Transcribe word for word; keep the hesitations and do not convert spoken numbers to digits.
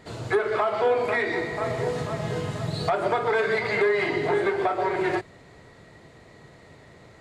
एक खातून की अजमत रेजी की गई, मुस्लिम खातून की